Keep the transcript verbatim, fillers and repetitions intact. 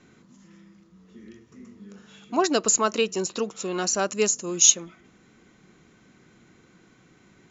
Можно посмотреть инструкцию на соответствующем?